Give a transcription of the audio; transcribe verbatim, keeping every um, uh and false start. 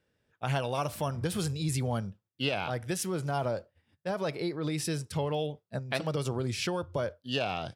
I had a lot of fun. This was an easy one. Yeah. Like this was not a, they have like eight releases total and, and some of those are really short, but yeah.